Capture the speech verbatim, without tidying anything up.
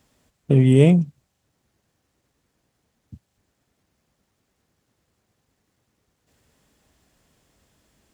Qué bien.